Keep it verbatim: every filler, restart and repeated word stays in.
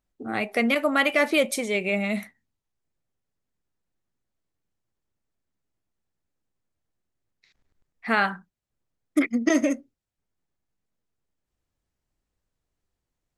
हाँ, कन्याकुमारी काफी अच्छी जगह है। हाँ।